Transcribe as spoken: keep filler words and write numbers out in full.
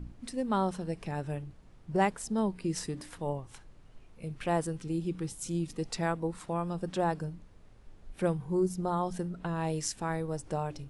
Into the mouth of the cavern black smoke issued forth, and presently he perceived the terrible form of a dragon, from whose mouth and eyes fire was darting.